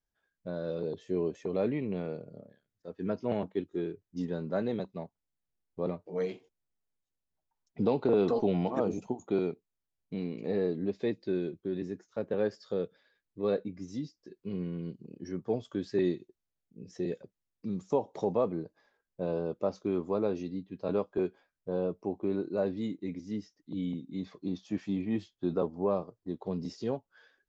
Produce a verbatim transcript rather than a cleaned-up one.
euh, sur, sur la Lune. Euh, ça fait maintenant quelques dizaines d'années maintenant. Voilà. Oui. Donc, euh, Donc, pour moi, je trouve que hum, euh, le fait euh, que les extraterrestres euh, voilà, existent, hum, je pense que c'est c'est hum, fort probable euh, parce que, voilà, j'ai dit tout à l'heure que euh, pour que la vie existe, il, il, f- il suffit juste d'avoir des conditions.